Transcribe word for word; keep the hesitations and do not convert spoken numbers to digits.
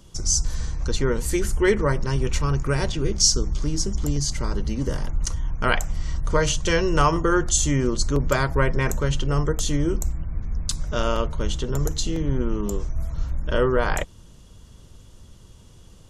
Because you're in fifth grade right now, you're trying to graduate, so please and please try to do that. All right, question number two. Let's go back right now to question number two. Uh, question number two. All right.